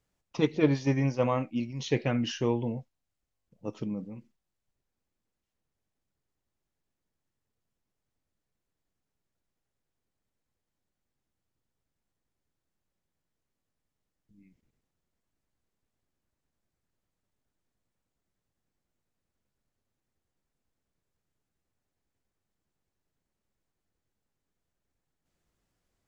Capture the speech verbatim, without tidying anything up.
Tekrar izlediğin zaman ilgini çeken bir şey oldu mu? Hatırladın.